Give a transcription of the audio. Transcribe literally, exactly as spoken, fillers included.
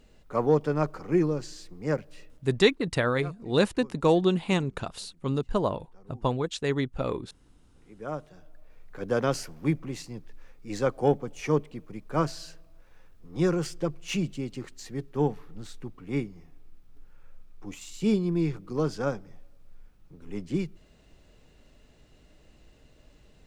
Кого-то накрыла смерть. The dignitary lifted the golden handcuffs from the pillow upon which they reposed. Ребята, когда нас выплеснет из окопа четкий приказ, не растопчите этих цветов наступления. Пусть синими их глазами глядит